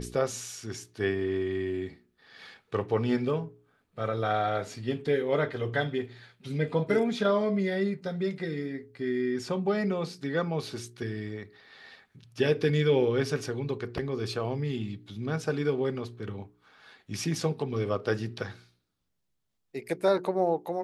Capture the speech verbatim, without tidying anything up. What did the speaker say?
estás este, proponiendo para la siguiente hora que lo cambie? Pues me compré un Xiaomi ahí también que, que son buenos, digamos, este, ya he tenido, es el segundo que tengo de Xiaomi y pues me han salido buenos, pero, y sí, son como de batallita. ¿Y qué tal? ¿Cómo, cómo